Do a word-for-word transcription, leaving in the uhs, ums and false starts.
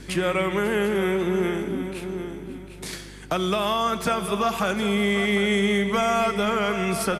كرمك ألا تفضحني بعد أن